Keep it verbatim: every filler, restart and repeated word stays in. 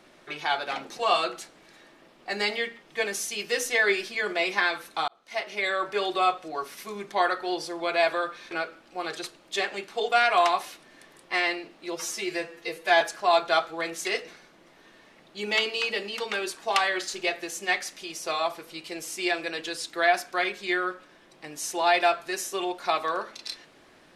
We have it unplugged. And then you're going to see this area here may have uh, pet hair buildup or food particles or whatever. And I want to just gently pull that off, and you'll see that if that's clogged up, rinse it. You may need a needle nose pliers to get this next piece off. If you can see, I'm going to just grasp right here and slide up this little cover.